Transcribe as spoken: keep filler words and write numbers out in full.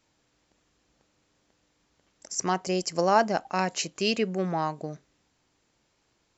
смотреть влада а четыре бумагу